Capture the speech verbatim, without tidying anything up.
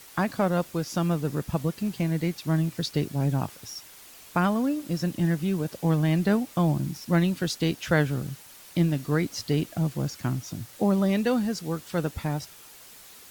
I caught up with some of the Republican candidates running for statewide office. Following is an interview with Orlando Owens, running for state treasurer in the great state of Wisconsin. Orlando has worked for the past